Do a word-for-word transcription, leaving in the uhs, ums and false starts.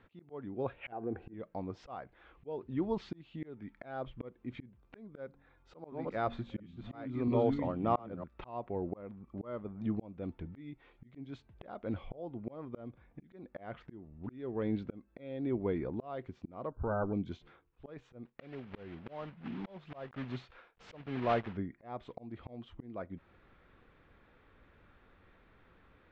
keyboard, you will have them here on the side. Well, you will see here the apps, but if you think that some of the apps that you use the most are not at the top or where, wherever you want them to be, you can just tap and hold one of them, and you can actually rearrange them any way you like. It's not a problem. Just place them anywhere you want. Most likely just something like the apps on the home screen, like you